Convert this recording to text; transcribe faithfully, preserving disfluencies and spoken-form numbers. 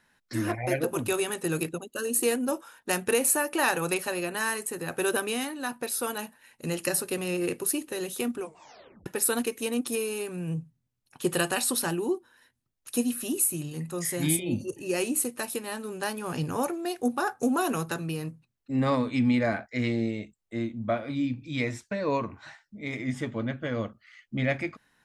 Esto Claro, porque obviamente lo que tú me estás diciendo, la empresa, claro, deja de ganar, etcétera, pero también las personas, en el caso que me pusiste, el ejemplo, las personas que tienen que, mm, que tratar su salud, qué difícil. Entonces, sí. y, y ahí se está generando un daño enorme, huma- humano también. No, y mira, eh, eh, va- y, y es peor, eh, y se pone peor. Mira que